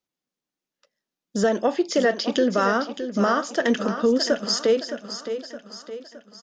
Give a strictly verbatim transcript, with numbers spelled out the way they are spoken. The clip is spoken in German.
Sein offizieller Titel war "Master and Composer of State